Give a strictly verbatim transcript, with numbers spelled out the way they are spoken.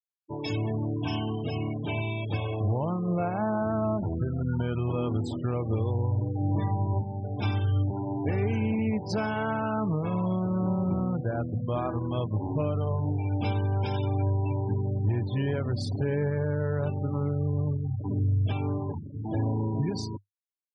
One laugh in the middle of a struggle. A diamond at the bottom of a puddle. Did you ever stare at the moon? Just